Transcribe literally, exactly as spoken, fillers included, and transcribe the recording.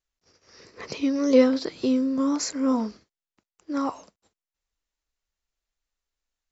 Tim lives in North Rome now.